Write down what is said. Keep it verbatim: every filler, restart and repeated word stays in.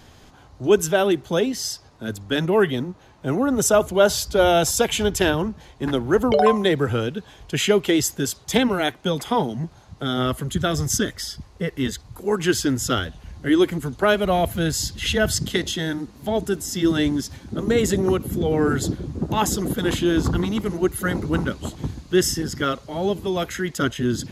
Woods Valley Place, that's Bend, Oregon, and we're in the southwest uh, section of town in the River Rim neighborhood to showcase this Tamarack-built home uh, from two thousand six. It is gorgeous inside. Are you looking for private office, chef's kitchen, vaulted ceilings, amazing wood floors, awesome finishes, I mean even wood-framed windows? This has got all of the luxury touches